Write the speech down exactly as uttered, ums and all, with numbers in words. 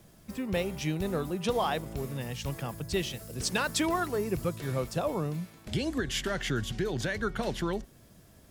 through May, June, and early July before the national competition. But it's not too early to book your hotel room. Gingrich Structures builds agricultural